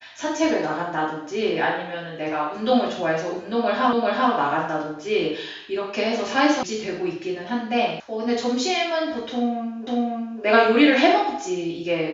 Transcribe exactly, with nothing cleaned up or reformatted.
산책을 나간다든지 아니면은 내가 운동을 좋아해서 운동을 하러, 하러 나간다든지 이렇게 해서 사회성이 되고 있기는 한데 어, 근데 점심은 보통, 보통 내가 요리를 해먹지 이게